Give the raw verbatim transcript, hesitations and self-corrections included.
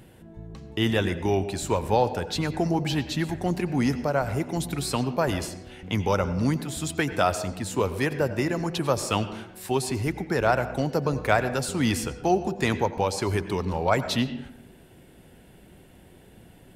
Ele alegou que sua volta tinha como objetivo contribuir para a reconstrução do país, embora muitos suspeitassem que sua verdadeira motivação fosse recuperar a conta bancária da Suíça. Pouco tempo após seu retorno ao Haiti,